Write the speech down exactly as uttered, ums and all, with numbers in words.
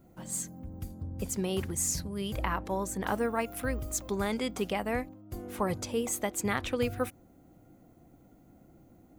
It's made with sweet apples and other ripe fruits blended together for a taste that's naturally perfect.